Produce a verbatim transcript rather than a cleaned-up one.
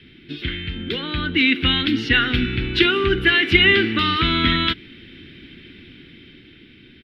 我的方向就在前方。